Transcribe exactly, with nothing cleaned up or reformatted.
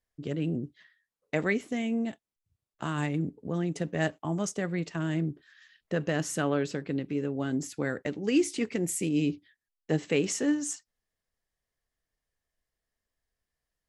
getting everything. I'm willing to bet almost every time the best sellers are going to be the ones where at least you can see the faces